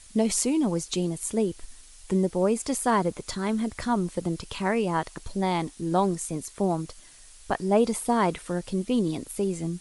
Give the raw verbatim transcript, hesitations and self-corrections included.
No sooner was Jean asleep than the boys decided the time had come for them to carry out a plan long since formed, but laid aside for a convenient season.